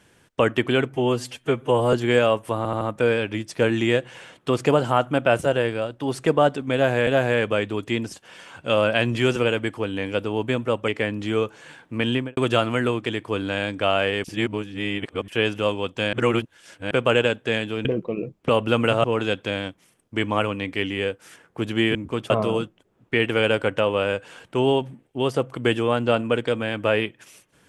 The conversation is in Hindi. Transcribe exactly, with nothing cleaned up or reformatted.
पर्टिकुलर पोस्ट पे पहुंच गए, आप वहाँ पे रीच कर लिए, तो उसके बाद हाथ में पैसा रहेगा, तो उसके बाद मेरा है मेरा है भाई दो तीन एन जी ओज़ वगैरह भी खोलने का। तो वो भी हम प्रॉपर एक एन जी ओ मेनली मेरे को जानवर लोगों के लिए खोलना है। गाय, भूजी, स्ट्रेस डॉग होते हैं रोड पे पड़े रहते हैं, जो बिल्कुल। प्रॉब्लम रहा छोड़ देते हैं बीमार होने के लिए, कुछ भी उनको छा तो हाँ पेट वगैरह कटा हुआ है, तो वो वो सब बेजुबान जानवर का मैं भाई